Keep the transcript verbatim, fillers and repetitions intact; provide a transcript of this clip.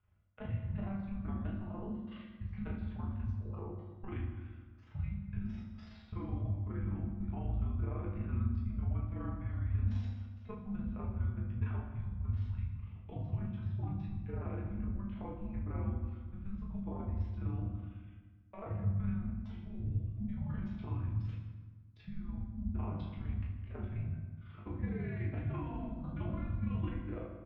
fantastic for their mental health is connected to our physical health, right? Sleep is so vital. We all know that. And you know what? There are various supplements out there that can help you with sleep. Also, I just want to add, you know, we're talking about the physical body still. I have been told numerous times to not drink caffeine. Okay, I know, nobody's gonna like that.